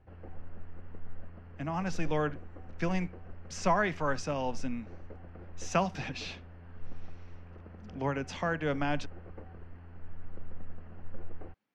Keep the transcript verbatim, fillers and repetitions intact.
And honestly, Lord, feeling sorry for ourselves and selfish. Lord, it's hard to imagine